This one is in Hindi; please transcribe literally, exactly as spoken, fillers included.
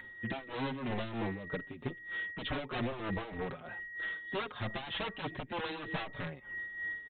में हुआ करती थी, पिछड़ों का भी निर्माण हो रहा है। तो एक हताशा की स्थिति में ये साथ हैं